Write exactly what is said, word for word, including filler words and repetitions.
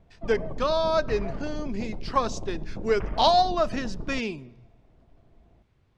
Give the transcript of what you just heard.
The God in whom he trusted with all of his being